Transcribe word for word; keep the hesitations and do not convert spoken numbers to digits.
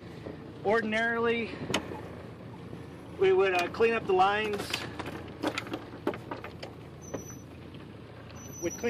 Ordinarily, we would uh, clean up the lines. We'd clean